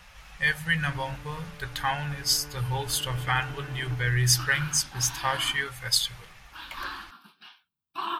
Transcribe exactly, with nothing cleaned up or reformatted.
Every November, the town is the host of annual Newberry Springs Pistachio Festival.